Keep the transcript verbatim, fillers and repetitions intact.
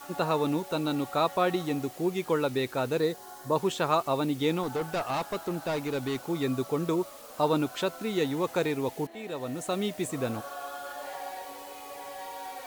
ಅಂತಹವನು ತನ್ನನ್ನು ಕಾಪಾಡಿ ಎಂದು ಕೂಗಿಕೊಳ್ಳಬೇಕಾದರೆ ಬಹುಶಃ ಅವನಿಗೇನೋ ದೊಡ್ಡ ಆಪತ್ತುಂಟಾಗಿರಬೇಕು ಎಂದುಕೊಂಡು ಅವನು ಕ್ಷತ್ರಿಯ ಯುವಕರಿರುವ ಕುಟೀರವನ್ನು ಸಮೀಪಿಸಿದನು.